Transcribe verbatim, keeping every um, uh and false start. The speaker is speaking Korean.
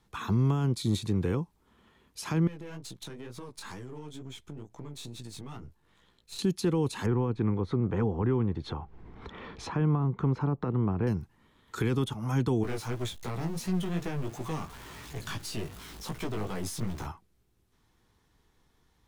반만 진실인데요. 삶에 대한 집착에서 자유로워지고 싶은 욕구는 진실이지만 실제로 자유로워지는 것은 매우 어려운 일이죠. 살 만큼 살았다는 말엔 그래도 정말 더 오래 살고 싶다는 생존에 대한 욕구가 같이 섞여 들어가 있습니다.